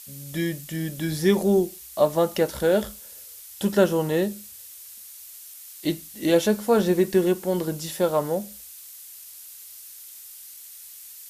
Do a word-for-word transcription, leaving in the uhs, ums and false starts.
de, de, de zéro à vingt-quatre heures, toute la journée. Et, et à chaque fois, je vais te répondre différemment.